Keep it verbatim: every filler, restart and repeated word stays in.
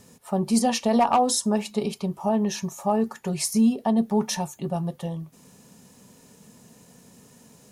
Von dieser Stelle aus möchte ich dem polnischen Volk durch Sie eine Botschaft übermitteln.